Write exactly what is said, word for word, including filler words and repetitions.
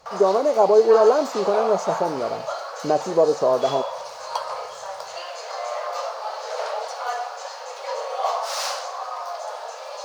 دامن قبای او را لمس میکنند و صفا میارند. متی باب چهاردهم.